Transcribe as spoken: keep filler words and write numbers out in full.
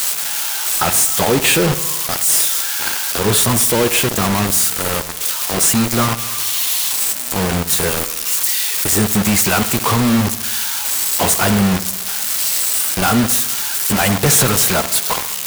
als Deutsche, als Russlandsdeutsche, damals äh, Aussiedler. Und äh, wir sind in dieses Land gekommen, aus einem Land, in ein besseres Land zu kommen.